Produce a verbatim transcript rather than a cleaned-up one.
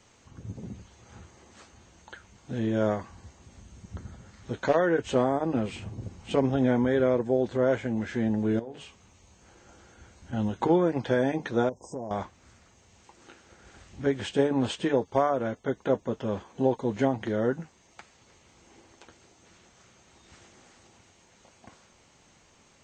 The uh, the cart it's on is something I made out of old thrashing machine wheels, and the cooling tank, that's a big stainless steel pot I picked up at the local junkyard.